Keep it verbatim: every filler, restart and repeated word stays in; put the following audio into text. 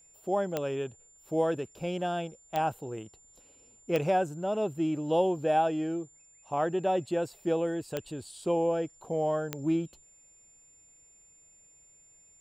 formulated for the canine athlete. It has none of the low value, hard to digest fillers such as soy, corn, wheat.